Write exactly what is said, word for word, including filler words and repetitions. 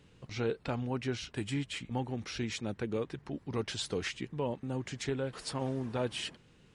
że ta młodzież, te dzieci mogą przyjść na tego typu uroczystości, bo nauczyciele chcą dać